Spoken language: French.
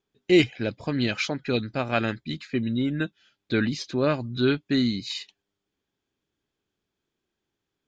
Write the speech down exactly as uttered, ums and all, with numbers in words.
est la première championne paralympique féminine de l'histoire de pays.